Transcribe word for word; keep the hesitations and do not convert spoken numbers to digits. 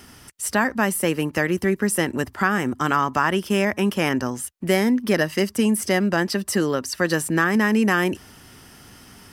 Start by saving thirty-three percent with Prime on all body care and candles. Then get a fifteen-stem bunch of tulips for just nine ninety-nine.